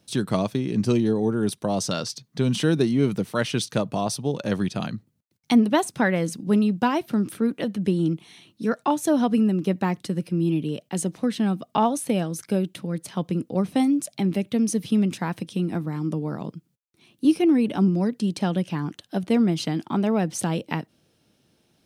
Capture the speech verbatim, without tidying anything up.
your coffee until your order is processed to ensure that you have the freshest cup possible every time. And the best part is, when you buy from Fruit of the Bean, you're also helping them give back to the community, as a portion of all sales go towards helping orphans and victims of human trafficking around the world. You can read a more detailed account of their mission on their website at